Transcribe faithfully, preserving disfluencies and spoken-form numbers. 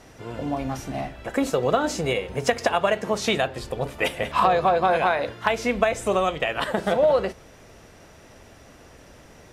思いますね。逆にちょっとモダン誌でめちゃくちゃ暴れてほしいなってちょっと思ってて、はいはいはいはい、配信映えしそうだなみたいな。そうです。